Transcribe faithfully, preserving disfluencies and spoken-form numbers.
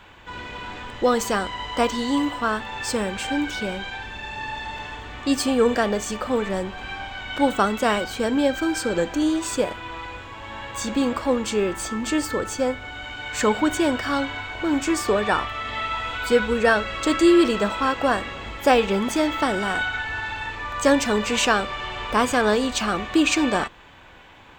妄想代替樱花渲染春天。一群勇敢的疾控人布防在全面封锁的第一线，疾病控制情之所牵，守护健康梦之所扰，绝不让这地狱里的花冠在人间泛滥。疆场之上打响了一场必胜的